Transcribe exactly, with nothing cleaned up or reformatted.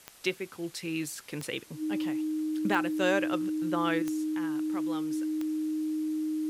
difficulties conceiving. Okay. About a third of those uh, problems